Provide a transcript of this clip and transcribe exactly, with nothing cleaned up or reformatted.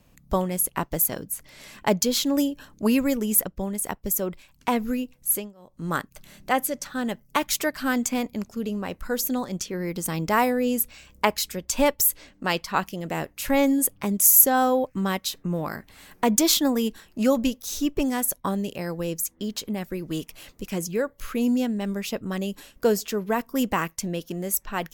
bonus episodes. Additionally, we release a bonus episode every single month. That's a ton of extra content, including my personal interior design diaries, extra tips, my talking about trends, and so much more. Additionally, you'll be keeping us on the airwaves each and every week because your premium membership money goes directly back to making this podcast